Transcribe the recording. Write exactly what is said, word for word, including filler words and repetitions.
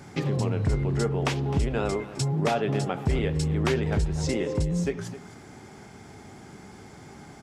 If you want to dribble, dribble, you know, riding in my Fiat, you really have to see it. Six.